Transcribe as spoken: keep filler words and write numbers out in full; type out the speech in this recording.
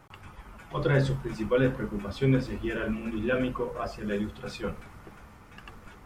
Otra de sus principales preocupaciones es guiar al mundo islámico hacia la Ilustración.